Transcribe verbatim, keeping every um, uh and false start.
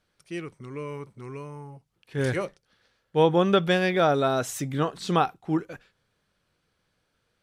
כאילו, תנו לו, תנו לו לחיות. בואו נדבר רגע על הסגנון, תשמע, כול...